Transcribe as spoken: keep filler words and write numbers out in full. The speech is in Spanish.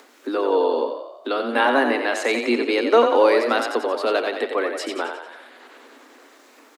¿Lo, lo nadan en aceite hirviendo o es más como solamente por encima?